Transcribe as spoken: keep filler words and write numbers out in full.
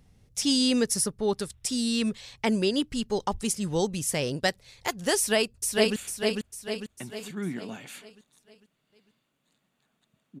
team, it's a supportive team, and many people obviously will be saying, but at this rate, rate, rate, rate and through your life,